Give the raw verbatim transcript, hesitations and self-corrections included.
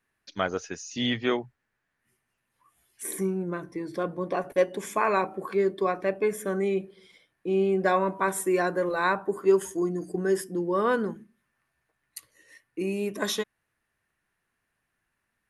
mais acessível. Sim, Matheus, tá bom até tu falar, porque eu tô até pensando em, em dar uma passeada lá, porque eu fui no começo do ano e tá